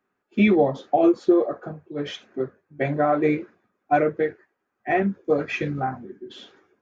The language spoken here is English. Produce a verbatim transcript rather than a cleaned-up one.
He was also accomplished with Bengali, Arabic and Persian languages.